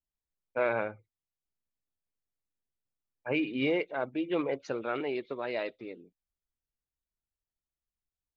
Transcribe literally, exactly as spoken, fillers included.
हाँ हाँ। भाई ये अभी जो मैच चल रहा है ना, ये तो भाई आईपीएल है।